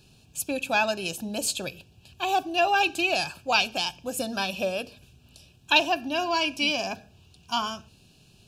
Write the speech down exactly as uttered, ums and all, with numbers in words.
Spirituality is mystery. I have no idea why that was in my head. I have no idea uh,